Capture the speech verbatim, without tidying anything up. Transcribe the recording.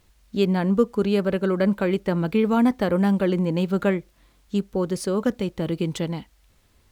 என் அன்புக்குரியவர்களுடன் கழித்த மகிழ்வான தருணங்களின் நினைவுகள் இப்போது சோகத்தைத் தருகின்றன.